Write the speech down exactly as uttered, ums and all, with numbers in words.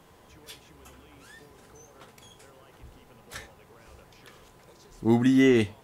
Oublié.